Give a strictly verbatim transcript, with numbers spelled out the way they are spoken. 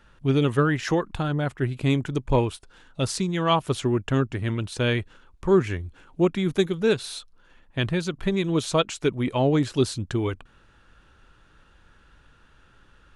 Within a very short time after he came to the post, a senior officer would turn to him and say, "Pershing, what do you think of this?" And his opinion was such that we always listened to it.